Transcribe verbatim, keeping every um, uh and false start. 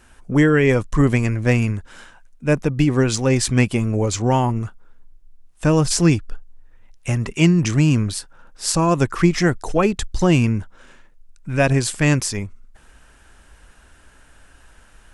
weary of proving in vain that the beaver's lace-making was wrong, fell asleep, and in dreams saw the creature quite plain that his fancy